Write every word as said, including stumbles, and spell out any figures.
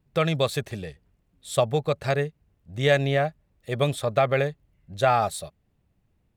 ମାତଣି ବସିଥିଲେ, ସବୁ କଥାରେ, ଦିଆନିଆ, ଏବଂ ସଦାବେଳେ, ଯା ଆସ ।